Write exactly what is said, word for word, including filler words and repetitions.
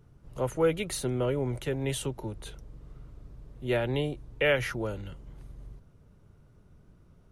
Ɣef wayagi i isemma i umkan-nni Sukut, yeɛni iɛecwan.